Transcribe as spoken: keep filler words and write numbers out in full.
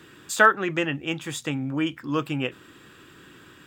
Certainly been an interesting week looking at